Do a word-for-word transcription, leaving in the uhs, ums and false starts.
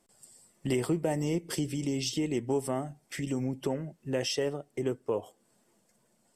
Les rubanais privilégiaient les bovins, puis le mouton, la chèvre et le porc.